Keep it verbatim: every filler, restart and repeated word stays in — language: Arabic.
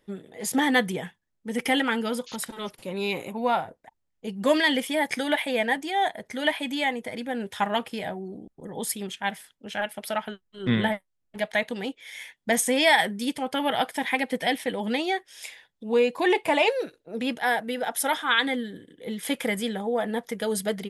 اسمها نادية، بتتكلم عن جواز القاصرات. يعني هو الجملة اللي فيها تلولحي يا نادية، تلولحي دي يعني تقريبا اتحركي او رقصي، مش عارفة مش عارفة بصراحة امم. اللهجة بتاعتهم ايه. بس هي دي تعتبر اكتر حاجة بتتقال في الأغنية. وكل الكلام بيبقى بيبقى بصراحة عن ال- الفكرة دي، اللي هو انها بتتجوز بدري